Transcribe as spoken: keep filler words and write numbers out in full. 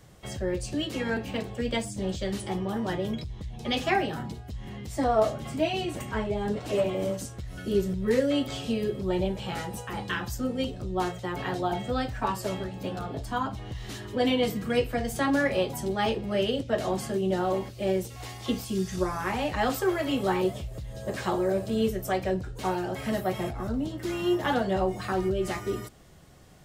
For a two-week Euro trip, three destinations, and one wedding, and a carry-on. So today's item is these really cute linen pants. I absolutely love them. I love the like crossover thing on the top. Linen is great for the summer. It's lightweight, but also, you know, is keeps you dry. I also really like the color of these. It's like a uh, kind of like an army green. I don't know how you exactly